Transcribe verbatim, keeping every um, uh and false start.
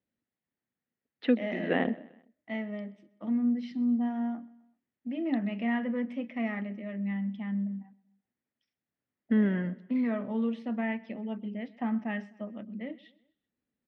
Çok güzel. Eee, evet. Onun dışında bilmiyorum ya, genelde böyle tek hayal ediyorum yani kendimi. Eee, Hımm. bilmiyorum, olursa belki olabilir, tam tersi de olabilir.